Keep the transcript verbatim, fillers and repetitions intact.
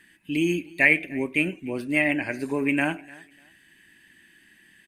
Lee tight voting, Bosnia and Herzegovina